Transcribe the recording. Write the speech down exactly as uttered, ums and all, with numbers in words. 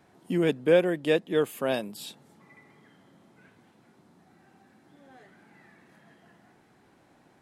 You had better get your friends.